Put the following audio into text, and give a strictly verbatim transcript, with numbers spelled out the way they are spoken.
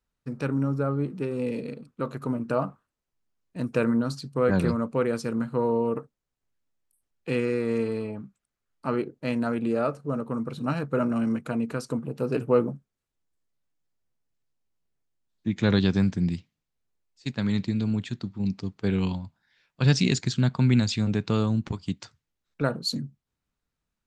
en términos de, habi- de lo que comentaba, en términos tipo de que Claro, uno podría ser mejor eh, habi- en habilidad, bueno, con un personaje, pero no en mecánicas completas del juego. sí, claro, ya te entendí. Sí, también entiendo mucho tu punto, pero, o sea, sí, es que es una combinación de todo un poquito. Claro, sí.